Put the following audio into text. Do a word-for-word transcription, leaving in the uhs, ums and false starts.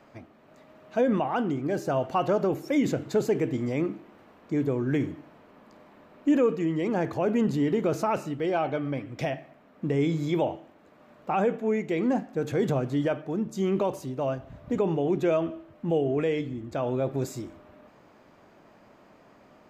喺晚年嘅時候拍咗一套非常出色嘅電影，叫做《亂》。呢套電影係改編自呢個莎士比亞嘅名劇《李爾王》，但係佢背景呢就取材自日本戰國時代呢個武將毛利元就嘅故事。